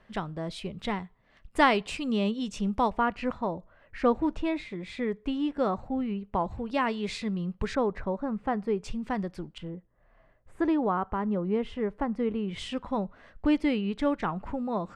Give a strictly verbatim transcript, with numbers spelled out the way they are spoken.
长的选战。在去年疫情爆发之后，守护天使是第一个呼吁保护亚裔市民不受仇恨犯罪侵犯的组织。斯利瓦把纽约市犯罪率失控归罪于州长库莫